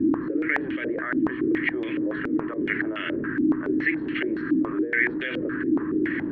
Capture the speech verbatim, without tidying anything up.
celebrated by the Archbishop of Chur, also Doctor Kanan, and six priests from various dioceses.